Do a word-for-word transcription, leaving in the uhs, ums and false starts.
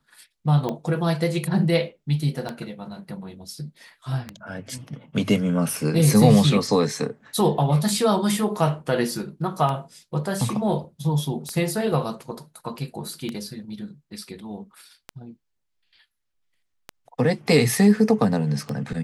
まあ、あの、これも空いた時間で見ていただければなって思います。はい。はい、ちょっと見てみます。ええ、すごい面白ぜひ。そうです。そう、あ、私は面白かったです。なんか、なんか、私も、そうそう、戦争映画とかとか結構好きで、それ見るんですけど、はい、これって エスエフ とかになるんですかね、分